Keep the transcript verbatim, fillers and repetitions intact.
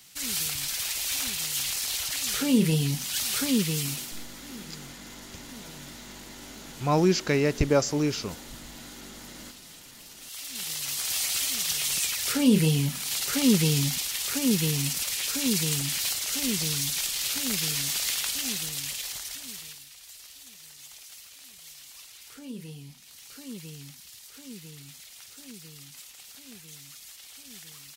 Preview. Preview. Малышка, я тебя слышу. Preview. Preview. Preview. Preview. Preview. Preview. Preview. Preview. Preview. Preview. Preview. Preview. Preview.